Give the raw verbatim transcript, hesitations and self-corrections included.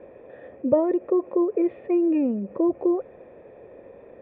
Body cuckoo is singing. Cuckoo